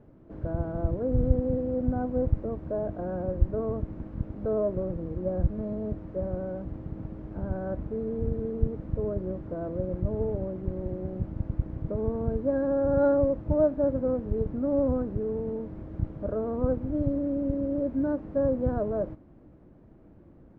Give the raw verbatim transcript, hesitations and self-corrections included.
Калина висока аж до долу лягнеться, а ти тою калиною стояв козак з розвідною, розвідна стояла.